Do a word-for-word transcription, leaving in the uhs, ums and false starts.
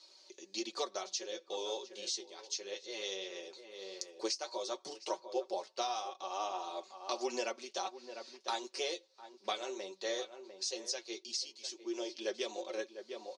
di ricordarcele o di segnarcele, e questa cosa purtroppo porta a, a vulnerabilità anche banalmente senza che i siti su cui noi le abbiamo, le abbiamo